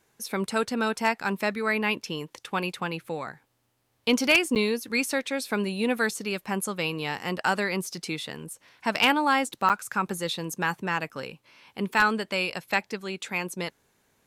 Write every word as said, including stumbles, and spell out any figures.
From Totemo Tech on February nineteenth, twenty twenty-four. In today's news, researchers from the University of Pennsylvania and other institutions have analyzed box compositions mathematically and found that they effectively transmit